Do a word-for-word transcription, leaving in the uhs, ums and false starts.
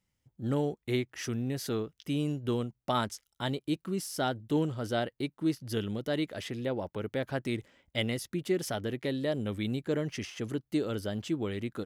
णव एक शुन्य स तीन दोन पांच आनी एकवीस सात दोन हजार एकवीस जल्म तारीख आशिल्ल्या वापरप्या खातीर एन.एस.पी.चेर सादर केल्ल्या नविनीकरण शिश्यवृत्ती अर्जांची वळेरी कर.